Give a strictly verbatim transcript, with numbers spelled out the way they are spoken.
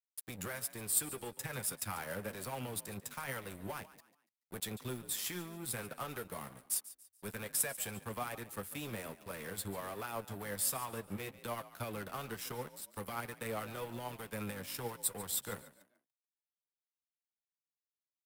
Be dressed in suitable tennis attire that is almost entirely white, which includes shoes and undergarments, with an exception provided for female players who are allowed to wear solid mid-dark colored undershorts, provided they are no longer than their shorts or skirt.